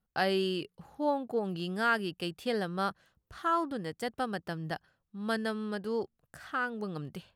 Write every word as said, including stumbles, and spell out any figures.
ꯑꯩ ꯍꯣꯡ ꯀꯣꯡꯒꯤ ꯉꯥꯒꯤ ꯀꯩꯊꯦꯜ ꯑꯃ ꯐꯥꯎꯗꯨꯅ ꯆꯠꯄ ꯃꯇꯝꯗ ꯃꯅꯝ ꯑꯗꯨ ꯈꯥꯡꯕ ꯉꯝꯗꯦ꯫